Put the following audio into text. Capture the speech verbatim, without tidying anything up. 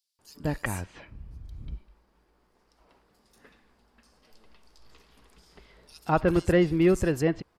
da casa. Ah, temos três mil trezentos